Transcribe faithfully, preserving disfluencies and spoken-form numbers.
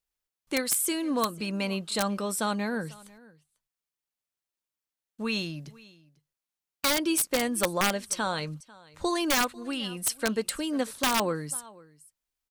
There soon won't be many jungles on Earth. Weed. Andy spends a lot of time pulling out weeds from between the flowers.